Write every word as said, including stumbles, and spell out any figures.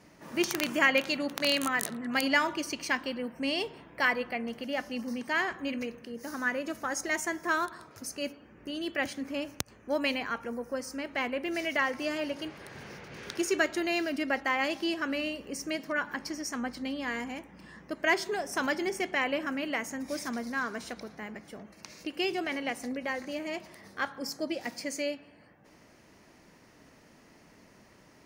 विश्वविद्यालय के रूप में महिलाओं की शिक्षा के रूप में कार्य करने के लिए अपनी भूमिका निर्मित की। तो हमारे जो फर्स्ट लेसन था उसके तीन ही प्रश्न थे, वो मैंने आप लोगों को इसमें पहले भी मैंने डाल दिया है, लेकिन किसी बच्चों ने मुझे बताया है कि हमें इसमें थोड़ा अच्छे से समझ नहीं आया है। तो प्रश्न समझने से पहले हमें लेसन को समझना आवश्यक होता है बच्चों, ठीक है। जो मैंने लेसन भी डाल दिया है, आप उसको भी अच्छे से